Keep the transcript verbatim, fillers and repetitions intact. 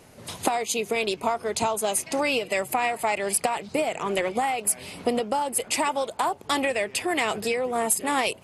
Fire Chief Randy Parker tells us three of their firefighters got bit on their legs when the bugs traveled up under their turnout gear last night.